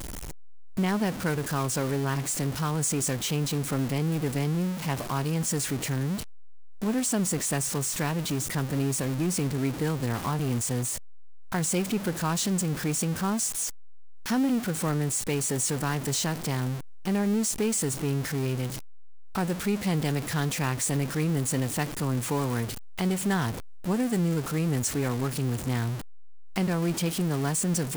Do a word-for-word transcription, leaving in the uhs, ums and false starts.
Now that protocols are relaxed and policies are changing from venue to venue, have audiences returned? What are some successful strategies companies are using to rebuild their audiences? Are safety precautions increasing costs? How many performance spaces survived the shutdown, and are new spaces being created? Are the pre-pandemic contracts and agreements in effect going forward, and if not, what are the new agreements we are working with now? And are we taking the lessons of